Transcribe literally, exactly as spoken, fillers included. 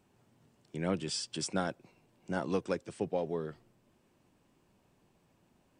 you know, just just not not look like the football we're